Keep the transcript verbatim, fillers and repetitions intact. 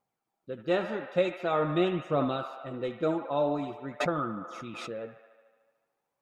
The desert takes our men from us, and they don't always return, she said.